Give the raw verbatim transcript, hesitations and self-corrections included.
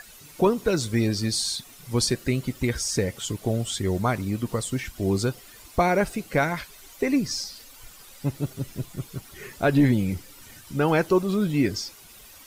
quantas vezes você tem que ter sexo com o seu marido, com a sua esposa, para ficar feliz? Adivinhe, não é todos os dias.